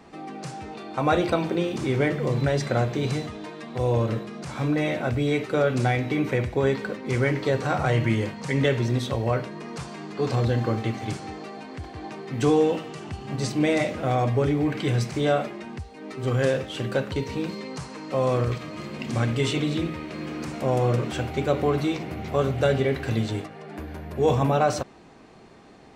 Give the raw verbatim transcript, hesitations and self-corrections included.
हमारी company event organise कराती है और हमने अभी एक नाइनटीन फेब को एक इवेंट किया था आई बी ए India business award two thousand twenty three, जो जिसमें बॉलीवुड की हस्तियां जो है शिरकत की थी और भाग्यश्री जी और शक्ति कपूर जी और द ग्रेट खली जी, वो हमारा